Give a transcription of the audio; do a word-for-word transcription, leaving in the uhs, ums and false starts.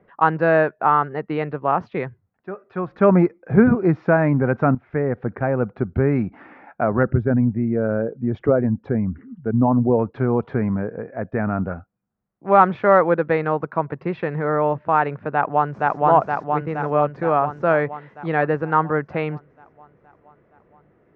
under um, at the end of last year. Tils, tell me, who is saying that it's unfair for Caleb to be uh, representing the uh, the Australian team, the non-World Tour team at, at Down Under? Well, I'm sure it would have been all the competition who are all fighting for that one, that one, that one within the World Tour. So, you know, there's a number of teams